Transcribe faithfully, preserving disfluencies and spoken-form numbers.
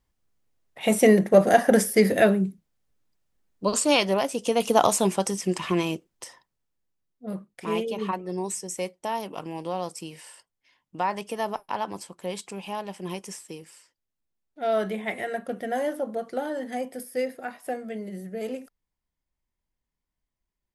بحيث ان تبقى في اخر الصيف قوي. بصي، هي دلوقتي كده كده اصلا فترة امتحانات. معاكي اوكي. لحد نص ستة يبقى الموضوع لطيف. بعد كده بقى لا، ما تفكريش تروحيها الا في نهاية الصيف. اه دي حقيقة، انا كنت ناوية اظبط لها نهاية الصيف احسن بالنسبة لي.